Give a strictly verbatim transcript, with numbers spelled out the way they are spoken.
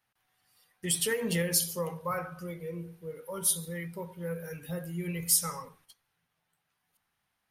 The Strangers from Balbriggan were also very popular and had a unique sound.